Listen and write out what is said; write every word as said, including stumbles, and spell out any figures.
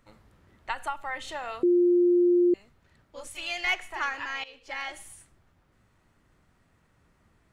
That's all for our show. We'll see you next time, I H S.